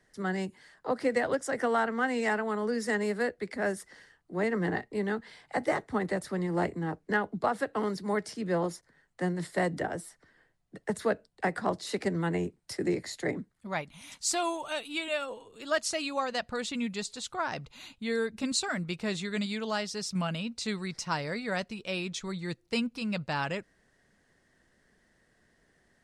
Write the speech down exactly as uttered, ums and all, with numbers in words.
money. Okay, that looks like a lot of money. I don't want to lose any of it because, wait a minute, you know, at that point, that's when you lighten up. Now, Buffett owns more T-bills than the Fed does. That's what I call chicken money to the extreme. Right. So, uh, you know, let's say you are that person you just described. You're concerned because you're going to utilize this money to retire. You're at the age where you're thinking about it.